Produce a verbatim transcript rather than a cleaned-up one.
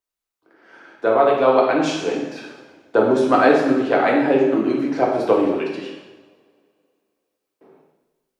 Da war der Glaube anstrengend. Da musste man alles Mögliche einhalten und irgendwie klappt es doch nicht so richtig.